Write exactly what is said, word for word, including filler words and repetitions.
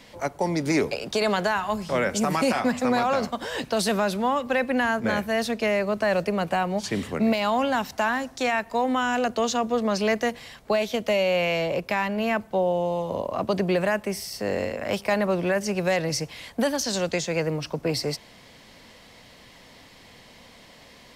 Ακόμη δύο. Ε, κύριε Μαντά, όχι. Ωραία, σταματάω. Με, με όλο το, το σεβασμό πρέπει να, ναι. να θέσω και εγώ τα ερωτήματά μου. Σύμφωνη. Με όλα αυτά και ακόμα άλλα τόσα, όπως μας λέτε, που έχετε κάνει από, από την πλευρά της, έχει κάνει από την πλευρά της η κυβέρνηση. Δεν θα σας ρωτήσω για δημοσκοπήσεις.